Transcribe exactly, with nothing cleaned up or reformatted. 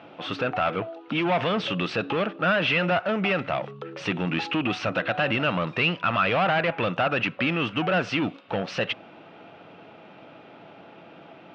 sustentável e o avanço do setor na agenda ambiental. Segundo o estudo, Santa Catarina mantém a maior área plantada de pinos do Brasil, com sete